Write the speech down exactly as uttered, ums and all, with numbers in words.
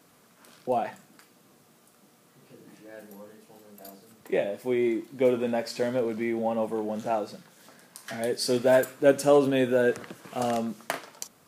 Why? Because if you add one, it's one one thousand. Yeah, if we go to the next term, it would be one over one thousand. All right, so that, that tells me that um,